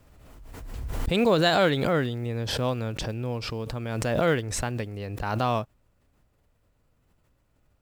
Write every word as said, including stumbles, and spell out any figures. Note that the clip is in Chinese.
苹果在二零二零年的时候呢，承诺说他们要在二零三零年达到